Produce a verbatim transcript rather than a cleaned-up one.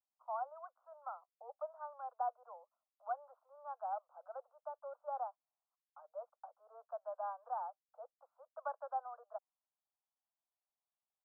Hollywood cinema ಓಪನ್ಹೈಮರ್ದಾಗಿರೋ ಒಂದ್ ಸೀನ್ಯಾಗ ಭಗವದ್ಗೀತಾ ತೋರ್ಸ್ಯಾರ. ಅದೆಷ್ಟ್ ಅತಿರೇಕದ್ದದ ಅಂದ್ರ ಕೆಟ್ಟ ಸಿಟ್ಟ ಬರ್ತದ ನೋಡಿದ್ರ.